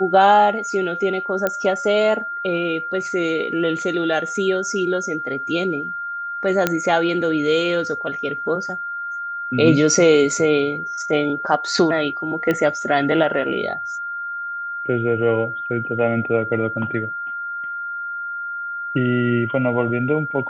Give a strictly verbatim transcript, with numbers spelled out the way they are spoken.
jugar, si uno tiene cosas que hacer, eh, pues eh, el celular sí o sí los entretiene, pues así sea viendo videos o cualquier cosa. Ujú. Ellos se, se, se encapsulan y como que se abstraen de la realidad. Desde luego, estoy totalmente de acuerdo contigo. Y bueno, volviendo un poco